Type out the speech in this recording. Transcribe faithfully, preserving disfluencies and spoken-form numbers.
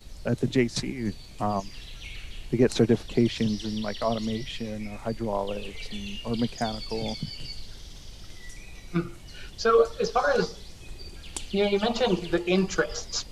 at the J C um, to get certifications in like automation or hydraulics and, or mechanical. So as far as, you know, you mentioned the interests